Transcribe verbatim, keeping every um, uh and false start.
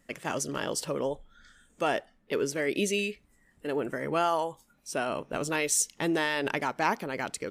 like a thousand miles total, but it was very easy and it went very well. So that was nice. And then I got back and I got to go